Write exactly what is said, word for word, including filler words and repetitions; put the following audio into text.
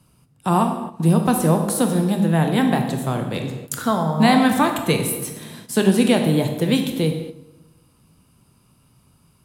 Ja, det hoppas jag också, för de kan inte välja en bättre förebild. Ja. Nej, men faktiskt. Så då tycker jag att det är jätteviktigt